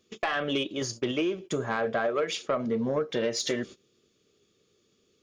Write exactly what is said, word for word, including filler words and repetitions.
The family is believed to have diverged from the more terrestrial.